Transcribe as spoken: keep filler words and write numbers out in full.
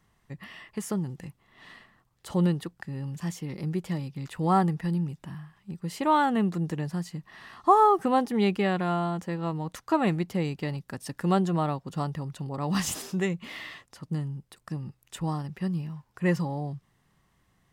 했었는데 저는 조금 사실 엠비티아이 얘기를 좋아하는 편입니다. 이거 싫어하는 분들은 사실 아 그만 좀 얘기하라. 제가 뭐 툭하면 엠비티아이 얘기하니까 진짜 그만 좀 하라고 저한테 엄청 뭐라고 하시는데 저는 조금 좋아하는 편이에요. 그래서